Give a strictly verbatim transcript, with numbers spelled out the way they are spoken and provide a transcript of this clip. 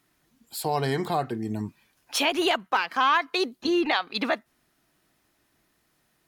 சோலையும் காட்டு வீனம். சரியப்பா, காட்டி தீனம் இருபத்